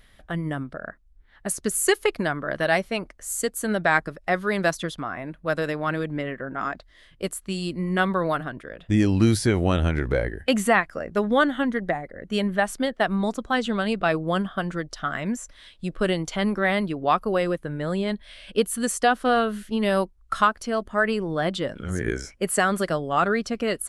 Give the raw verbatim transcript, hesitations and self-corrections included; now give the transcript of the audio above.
a number. A specific number that I think sits in the back of every investor's mind, whether they want to admit it or not. It's the number one hundred. The elusive one hundred bagger. Exactly. The one hundred bagger. The investment that multiplies your money by one hundred times. You put in ten grand, you walk away with a million. It's the stuff of, you know, cocktail party legends. It is. It sounds like a lottery ticket.